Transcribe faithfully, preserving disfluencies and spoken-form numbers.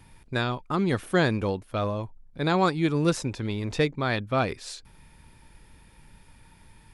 Now, I'm your friend, old fellow, and I want you to listen to me and take my advice.